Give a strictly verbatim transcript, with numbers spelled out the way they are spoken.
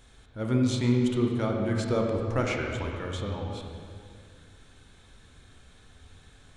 Evans seems to have got mixed up with pressures like ourselves.